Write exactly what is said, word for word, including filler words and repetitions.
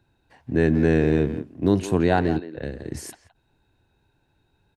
ن- ن- ننشر يعني ال-